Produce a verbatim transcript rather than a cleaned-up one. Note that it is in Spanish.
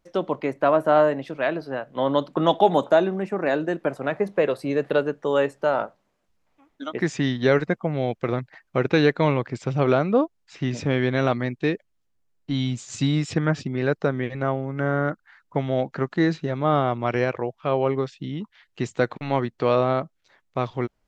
esto porque está basada en hechos reales, o sea, no, no, no como tal en un hecho real del personaje, pero sí detrás de toda esta... Creo que sí, ya ahorita como, perdón, ahorita ya con lo que estás hablando, sí se me viene a la mente y sí se me asimila también a una, como creo que se llama marea roja o algo así, que está como habituada bajo